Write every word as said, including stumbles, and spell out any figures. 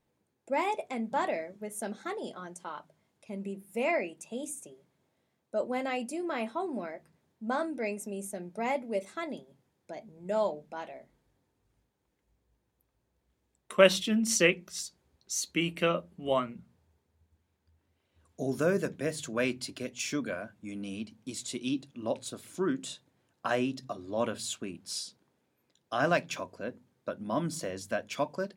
Bread and butter with some honey on top can be very tasty. But when I do my homework, Mum brings me some bread with honey, but no butter. Question six, Speaker one. Although the best way to get sugar you need is to eat lots of fruit, I eat a lot of sweets. I like chocolate, but Mum says that chocolate